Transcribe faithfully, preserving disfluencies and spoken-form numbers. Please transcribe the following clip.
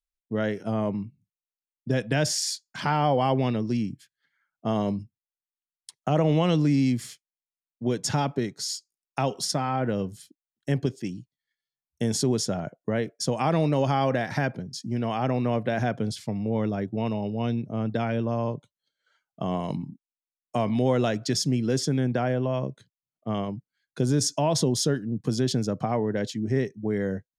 right? Um, that that's how I want to leave. Um, I don't want to leave with topics outside of empathy and suicide, right? So I don't know how that happens. You know, I don't know if that happens from more like one-on-one uh, dialogue, um, or more like just me listening dialogue. Um, because it's also certain positions of power that you hit where